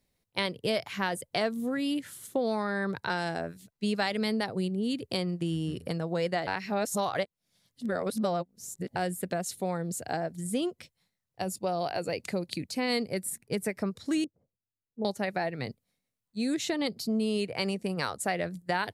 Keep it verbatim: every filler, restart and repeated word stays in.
And it has every form of B vitamin that we need in the in the way that I have saw it. As the best forms of zinc, as well as like Co Q ten. It's it's a complete multivitamin. You shouldn't need anything outside of that